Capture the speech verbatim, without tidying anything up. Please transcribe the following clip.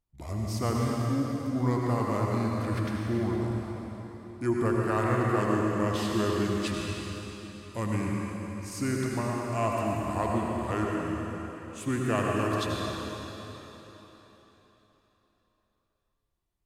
भन्सालीको पूर्णतावादी दृष्टिकोण एउटा कारणका रूपमा श्रेय दिन्छ अनि सेटमा आफू भावुक भएको स्वीकार गर्छ।